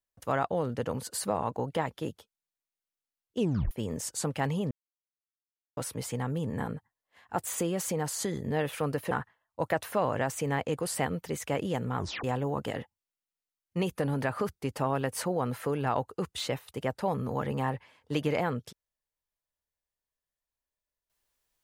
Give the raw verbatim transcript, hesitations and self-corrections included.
att vara ålderdomssvag och gaggig. Ingen finns som kan hindra oss med sina minnen, att se sina syner från det förra och att föra sina egocentriska enmansdialoger. nittonhundrasjuttiotalets hånfulla och uppkäftiga tonåringar ligger äntligen